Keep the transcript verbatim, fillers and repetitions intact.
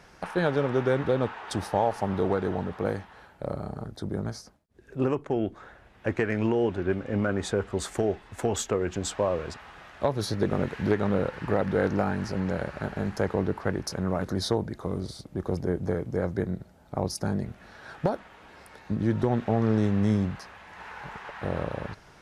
I think at the end of the day, they're not too far from the way they want to play, uh, to be honest. Liverpool are getting lauded in, in many circles for, for Sturridge and Suarez. Obviously, they're gonna they're gonna grab the headlines and uh, and take all the credits, and rightly so, because because they, they they have been outstanding. But you don't only need uh,